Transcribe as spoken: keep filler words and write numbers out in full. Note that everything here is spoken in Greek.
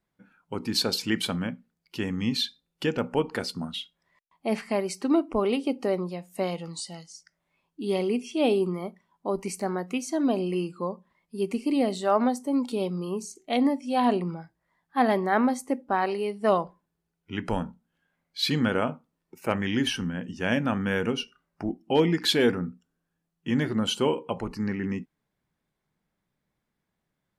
ότι σας λείψαμε και εμείς και τα podcast μας. Ευχαριστούμε πολύ για το ενδιαφέρον σας. Η αλήθεια είναι ότι σταματήσαμε λίγο γιατί χρειαζόμασταν και εμείς ένα διάλειμμα, αλλά να είμαστε πάλι εδώ. Λοιπόν, σήμερα θα μιλήσουμε για ένα μέρος που όλοι ξέρουν. Είναι γνωστό από την ελληνική